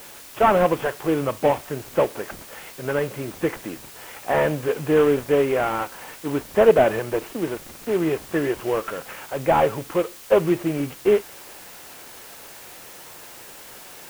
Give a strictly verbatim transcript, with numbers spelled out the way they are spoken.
John Havlicek played in the Boston Celtics in the nineteen sixties, and there is a, uh, it was said about him that he was a serious, serious worker, a guy who put everything he, it,